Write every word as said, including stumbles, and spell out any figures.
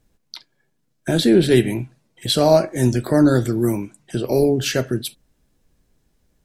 As he was leaving, he saw in the corner of the room his old shepherd's